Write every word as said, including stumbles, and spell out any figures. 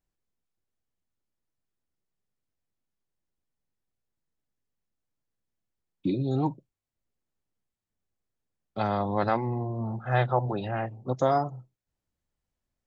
Kiểu như lúc à, vào năm hai không một hai lúc đó